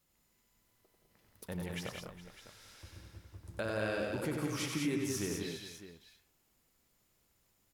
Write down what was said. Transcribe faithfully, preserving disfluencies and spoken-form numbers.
É a minha questão. Uh, o que é que eu vos queria dizer?